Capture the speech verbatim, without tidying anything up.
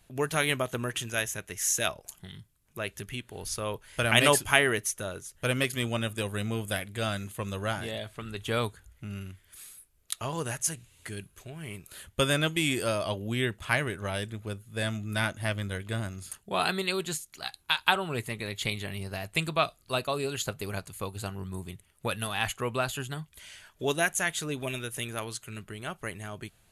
we're talking about the merchandise that they sell, hmm. like to people. So but I makes, know Pirates does. But it makes me wonder if they'll remove that gun from the ride. Yeah, from the joke. Hmm. Oh, that's a good point. But then it'll be a, a weird pirate ride with them not having their guns. Well, I mean, it would just... I, I don't really think it'll change any of that. Think about, like, all the other stuff they would have to focus on removing. What, no Astro Blasters now? Well, that's actually one of the things I was going to bring up right now.